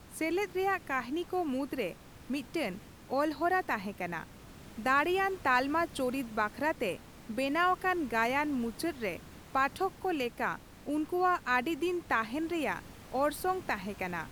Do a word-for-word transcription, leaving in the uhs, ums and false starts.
ᱥᱮᱞᱮᱫ ᱨᱮᱭᱟᱜ ᱠᱟᱹᱦᱱᱤ ᱠᱚ ᱢᱩᱫᱽᱨᱮ ᱢᱤᱫᱴᱟᱝ ᱚᱞᱦᱚᱨᱟ ᱛᱟᱦᱮᱸ ᱠᱟᱱᱟ, ᱫᱟᱲᱮᱭᱟᱱ ᱛᱟᱞᱢᱟ ᱪᱚᱨᱤᱛ ᱵᱟᱠᱷᱨᱟᱛᱮ ᱵᱮᱱᱟᱣ ᱟᱠᱟᱱ ᱜᱟᱭᱟᱱ ᱢᱩᱪᱟᱹᱫ ᱨᱮ ᱯᱟᱴᱷᱚᱠ ᱠᱚ ᱞᱮᱠᱟ ᱩᱱᱠᱩᱣᱟᱜ ᱟᱹᱰᱤᱫᱤᱱ ᱛᱟᱦᱮᱱ ᱨᱮᱭᱟᱜ ᱚᱨᱥᱚᱝ ᱛᱟᱦᱮᱸ ᱠᱟᱱᱟ ᱾